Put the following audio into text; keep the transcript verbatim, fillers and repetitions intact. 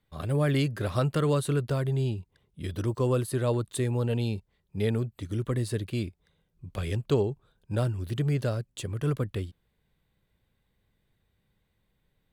మానవాళి గ్రహాంతరవాసుల దాడిని ఎదుర్కోవలసి రావచ్చేమోనని నేను దిగులు పడేసరికి భయంతో నా నుదిటి మీద చెమటలు పట్టాయి.